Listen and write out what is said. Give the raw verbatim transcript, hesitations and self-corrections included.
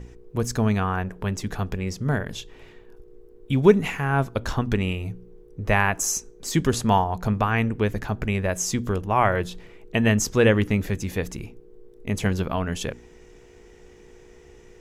what's going on when two companies merge. You wouldn't have a company that's super small combined with a company that's super large and then split everything fifty-fifty in terms of ownership.